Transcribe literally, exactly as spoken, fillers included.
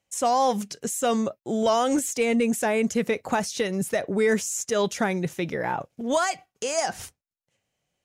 solved some long-standing scientific questions that we're still trying to figure out. What if